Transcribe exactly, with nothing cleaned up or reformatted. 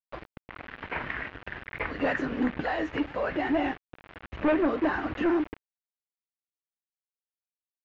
We got some new plastic for down there. For no Donald Trump.